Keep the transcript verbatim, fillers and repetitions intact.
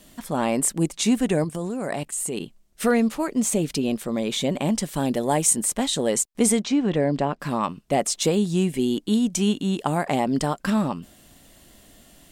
lines with Juvederm Volure X C. For important safety information and to find a licensed specialist, visit Juvederm dot com. That's J U V E D E R M dot com.